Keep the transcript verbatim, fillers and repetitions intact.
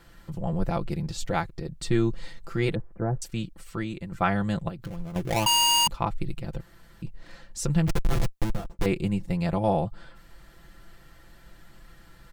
one without getting distracted. Two, create a stress-free environment, like going on a walk, coffee together. Sometimes you don't say anything at all.